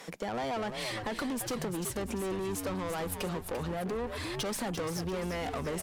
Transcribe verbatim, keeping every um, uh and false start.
tak ďalej, ale ako by ste to vysvetlili z toho laického pohľadu, čo sa dozvieme o